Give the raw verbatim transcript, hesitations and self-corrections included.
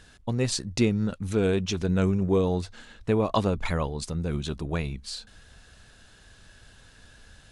On this dim verge of the known world, there were other perils than those of the waves.